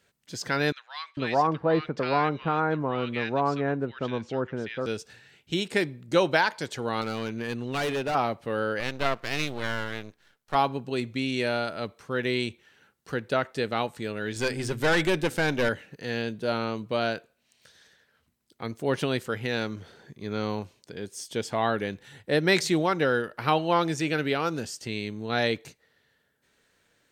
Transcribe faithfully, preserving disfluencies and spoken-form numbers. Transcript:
just kind of in the wrong place, the wrong place at the wrong time on the wrong end of some unfortunate circumstances. He could go back to Toronto and, and light it up, or end up anywhere and probably be a, a pretty productive outfielder. He's a, he's a very good defender, and um, but unfortunately for him, you know, it's just hard, and it makes you wonder, how long is he going to be on this team? Like,